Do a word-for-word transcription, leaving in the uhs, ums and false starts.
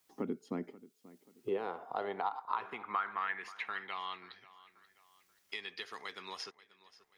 But it's like, yeah, I mean, I, I think my mind is turned on in a different way than Melissa.